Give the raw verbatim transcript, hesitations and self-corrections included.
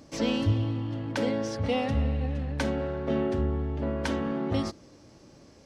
See this girl.